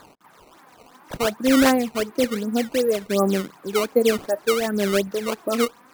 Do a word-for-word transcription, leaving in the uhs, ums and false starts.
ސަބްރީނާއަށް ހައްޖަކީ ނުހައްޖަވޭ ގޮވަމުން ގޭތެރެއިން ޞަފިއްޔާމެން ވެއްދުމަށްފަހު